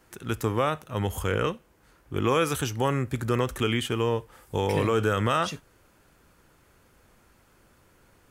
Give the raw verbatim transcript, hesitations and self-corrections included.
לטובת המוכר, ולא איזה חשבון פקדונות כללי שלו, או כן. לא יודע מה. ש...